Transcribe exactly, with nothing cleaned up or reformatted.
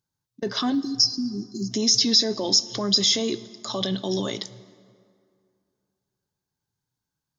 The convex field of these two circles forms a shape called an oloid.